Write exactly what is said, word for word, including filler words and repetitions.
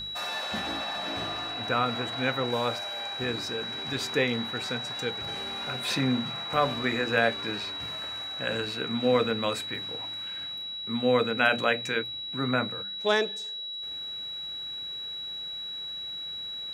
Don has never lost his uh, disdain for sensitivity. I've seen probably his act as, as more than most people, more than I'd like to remember. Clint.